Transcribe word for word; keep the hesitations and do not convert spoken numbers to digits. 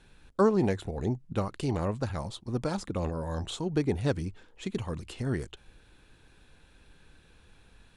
Early next morning, Dot came out of the house with a basket on her arm so big and heavy she could hardly carry it.